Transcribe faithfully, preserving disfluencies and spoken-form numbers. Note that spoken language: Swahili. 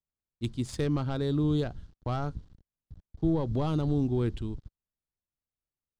ikisema haleluya, kwa kuwa Bwana Mungu wetu